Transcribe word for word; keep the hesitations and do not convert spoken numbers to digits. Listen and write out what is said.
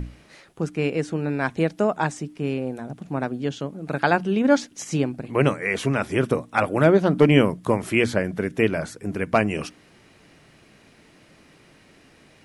Pues que es un acierto, así que nada, pues maravilloso. Regalar libros siempre. Bueno, es un acierto. ¿Alguna vez, Antonio, confiesa entre telas, entre paños,